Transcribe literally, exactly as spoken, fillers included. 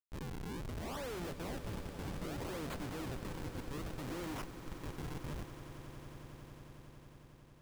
Following the fact, the employees begin to begin